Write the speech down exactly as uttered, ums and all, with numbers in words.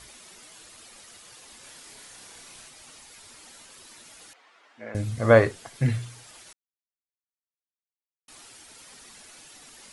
Mm, right.